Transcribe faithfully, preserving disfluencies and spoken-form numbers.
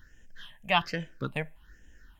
Gotcha. But they're